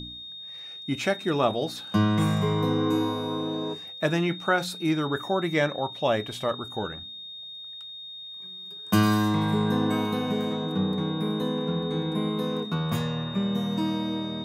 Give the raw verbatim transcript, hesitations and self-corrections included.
You check your levels, and then you press either record again or play to start recording.